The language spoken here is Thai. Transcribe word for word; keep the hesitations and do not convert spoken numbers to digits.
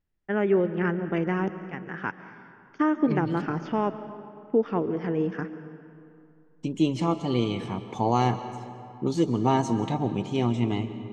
แล้วเราโยนงานลงไปได้เหมือนกันนะคะถ้าคุณอืม ดำนะคะชอบภูเขาหรือทะเลคะจริงๆชอบทะเลครับเพราะว่ารู้สึกเหมือนว่าสมมุติถ้าผมไปเที่ยวใช่ไหม